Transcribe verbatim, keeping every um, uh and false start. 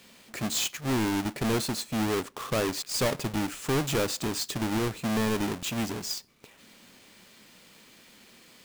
construed, kenosis view of Christ sought to do full justice to the real humanity of Jesus.